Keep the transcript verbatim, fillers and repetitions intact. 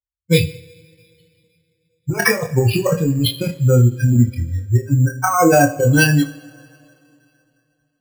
طيب، ذكرت موسوعة المستقبل الأمريكية بأن أعلى ثمان